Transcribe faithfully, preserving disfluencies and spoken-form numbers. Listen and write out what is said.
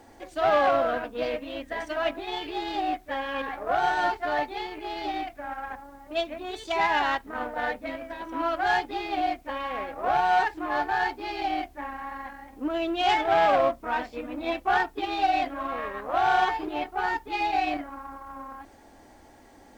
Сорок девица, сорок девица, о, сорок девица, пятьдесят молодец, молодица, о, молодица. Мы не руб просим, не полтину, ох, не полтину.